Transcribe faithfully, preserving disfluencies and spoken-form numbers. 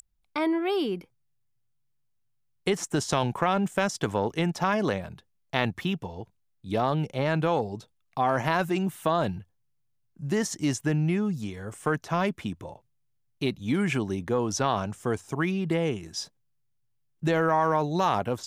and read. It's the Songkran Festival in Thailand, and people, young and old, are having fun. This is the new year for Thai people. It usually goes on for three days. There are a lot of